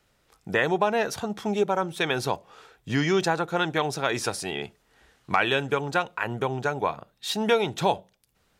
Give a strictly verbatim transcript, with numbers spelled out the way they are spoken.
네모반에 선풍기 바람 쐬면서 유유자적하는 병사가 있었으니 말년병장 안병장과 신병인 저